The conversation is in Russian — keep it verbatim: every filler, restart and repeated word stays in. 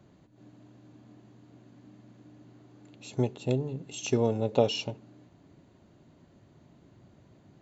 смертельный из чего наташа